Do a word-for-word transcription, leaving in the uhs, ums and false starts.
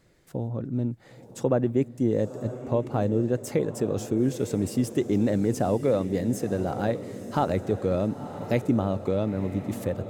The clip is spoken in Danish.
forhold. Men jeg tror bare, det er vigtigt at, at påpege noget, der taler til vores følelser, som i sidste ende er med til at afgøre, om vi ansætter eller ej, har rigtig, at gøre, rigtig meget at gøre med, hvorvidt vi fatter